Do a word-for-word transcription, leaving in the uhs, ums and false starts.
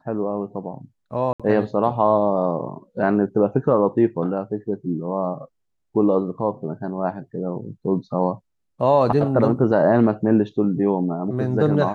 حلو قوي طبعا. اه هي كانت. بصراحة يعني بتبقى فكرة لطيفة، اللي هي فكرة اللي هو كل أصدقائك في مكان واحد كده وتقعدوا سوا. اه دي من حتى لو ضمن أنت زهقان ما تملش طول اليوم، يعني ممكن من تذاكر ضمن معاهم.